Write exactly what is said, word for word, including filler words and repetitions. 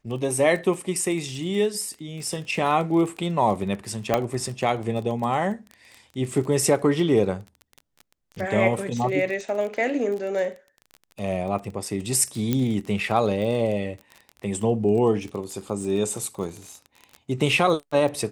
No deserto eu fiquei seis dias e em Santiago eu fiquei nove, né? Porque Santiago foi Santiago, Vina del Mar e fui conhecer a cordilheira. Ah, Então é, eu fiquei nove. Cordilheira, eles falam que é lindo, né? É, lá tem passeio de esqui, tem chalé, tem snowboard pra você fazer essas coisas. E tem chalé pra você